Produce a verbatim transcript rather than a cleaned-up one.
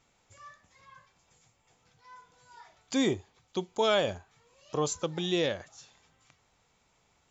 ты тупая просто блядь